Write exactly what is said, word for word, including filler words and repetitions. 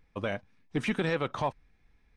that. If you could have a coffee